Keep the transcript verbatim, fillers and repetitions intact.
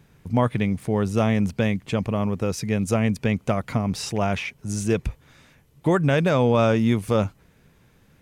marketing for Zions Bank, jumping on with us again, zionsbank.com slash zip. Gordon, I know uh, you've uh,